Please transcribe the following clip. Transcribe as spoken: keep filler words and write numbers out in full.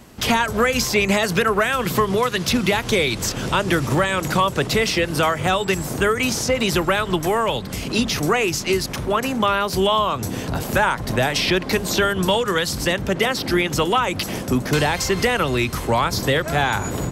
Cat racing has been around for more than two decades. Underground competitions are held in thirty cities around the world. Each race is twenty miles long, a fact that should concern motorists and pedestrians alike who could accidentally cross their path.